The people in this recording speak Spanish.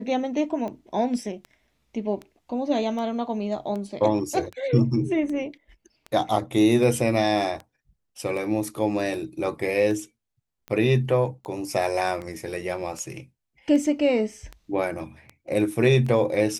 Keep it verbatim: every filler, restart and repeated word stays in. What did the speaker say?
efectivamente es como once. Tipo, ¿cómo se va a llamar una comida once? Once. Sí, sí. A- Aquí de cena solemos comer lo que es frito con salami, se le llama así. ¿Qué sé qué es? Bueno, el frito es